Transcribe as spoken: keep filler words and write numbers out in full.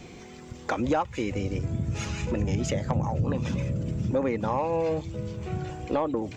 cảm giác thì thì, thì mình nghĩ sẽ không ổn này, bởi vì nó nó được